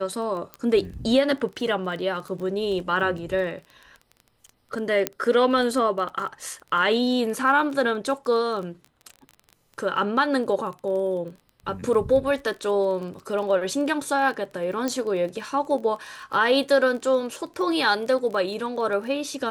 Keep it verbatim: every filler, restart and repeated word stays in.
서 근데 음. 이엔에프피란 말이야. 그분이 말하기를. 근데 그러면서 막 아, 아이인 사람들은 조금 그 안 맞는 것 같고 앞으로 뽑을 때 좀 그런 거를 신경 써야겠다 이런 식으로 얘기하고 뭐 아이들은 좀 소통이 안 되고 막 이런 거를 회의 시간